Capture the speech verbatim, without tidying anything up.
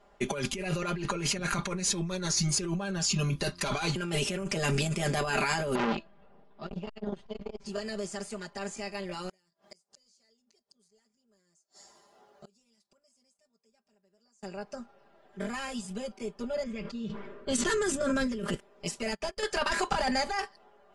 De cualquier adorable colegiala japonesa humana sin ser humana, sino mitad caballo. No, me dijeron que el ambiente andaba raro y... Oigan, ustedes, si van a besarse o matarse, háganlo ahora. Special, limpia tus lágrimas. Oye, ¿las pones en esta botella para beberlas al rato? Rice, vete, tú no eres de aquí. Está más normal de lo que... Espera, ¿tanto trabajo para nada?